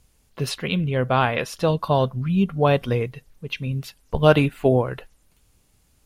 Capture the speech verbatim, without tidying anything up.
The stream nearby is still called Rhyd Waedlyd, which means "bloody ford".